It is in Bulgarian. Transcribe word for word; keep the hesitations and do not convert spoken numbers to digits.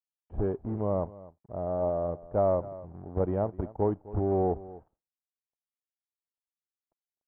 че има а, така, вариант, при който